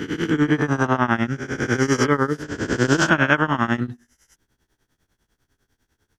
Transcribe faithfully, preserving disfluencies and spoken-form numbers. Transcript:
Never mind. Never mind.